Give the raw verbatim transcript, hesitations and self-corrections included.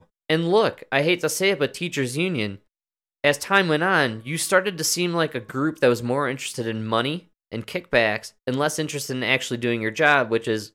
And look, I hate to say it, but Teachers Union, as time went on, you started to seem like a group that was more interested in money and kickbacks and less interested in actually doing your job, which is